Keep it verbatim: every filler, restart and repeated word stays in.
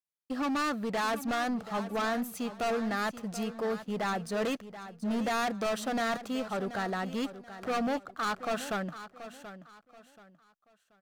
देहमा विराजमान भगवान शीतलनाथजीको हीरा जडित निधार दर्शनार्थीहरूका लागि प्रमुख आकर्षण।